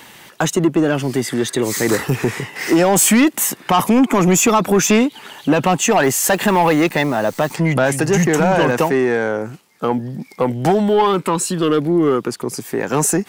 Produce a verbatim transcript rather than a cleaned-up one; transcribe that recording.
Achetez des pédales argentées si vous achetez le Rockrider. Et ensuite, par contre, quand je me suis rapproché, la peinture elle est sacrément rayée quand même, elle n'a pas tenu bah, du, du que tout là, dans elle le a temps. Fait euh, un, un bon mois intensif dans la boue euh, parce qu'on s'est fait rincer.